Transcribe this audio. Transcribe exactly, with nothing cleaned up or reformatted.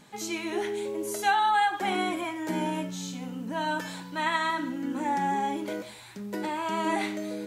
You, and so I went and let you blow my mind.